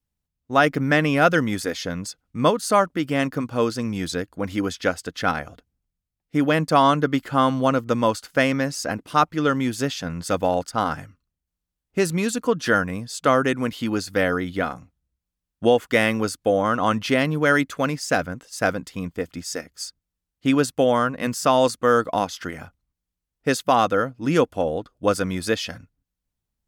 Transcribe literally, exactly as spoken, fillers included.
Like many other musicians, Mozart began composing music when he was just a child. He went on to become one of the most famous and popular musicians of all time. His musical journey started when he was very young. Wolfgang was born on January twenty-seventh, seventeen fifty-six. He was born in Salzburg, Austria. His father, Leopold, was a musician.